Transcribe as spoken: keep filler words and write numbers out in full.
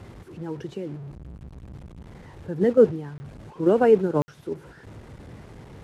i nauczycieli. Pewnego dnia królowa jednorożców